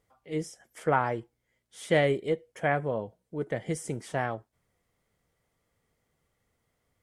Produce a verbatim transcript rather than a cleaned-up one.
is fly, say it travel with a hissing sound.